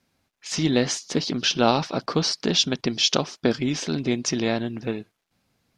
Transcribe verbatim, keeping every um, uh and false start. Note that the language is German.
Sie lässt sich im Schlaf akustisch mit dem Stoff berieseln, den sie lernen will.